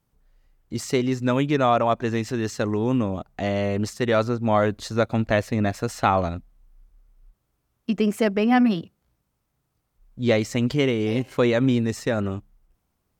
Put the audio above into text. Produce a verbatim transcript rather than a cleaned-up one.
E se eles não ignoram a presença desse aluno, é, misteriosas mortes acontecem nessa sala. E tem que ser bem a Mi. E aí, sem querer, foi a Mi nesse ano.